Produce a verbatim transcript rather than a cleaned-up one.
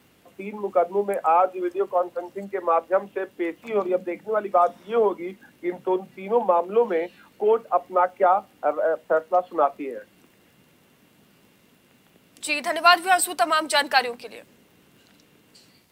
तीन मुकदमों में आज वीडियो कॉन्फ्रेंसिंग के माध्यम से पेशी होगी। अब देखने वाली बात ये होगी कि इन तो, तीनों मामलों में कोर्ट अपना क्या फैसला सुनाती है। जी धन्यवाद व्यासु तमाम जानकारियों के लिए।